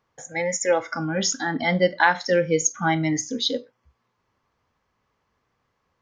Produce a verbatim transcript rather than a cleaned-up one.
as Minister of Commerce and ended after his prime ministership.